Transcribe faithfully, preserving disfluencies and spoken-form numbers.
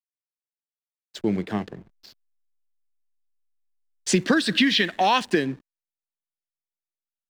It's when we compromise. See, persecution often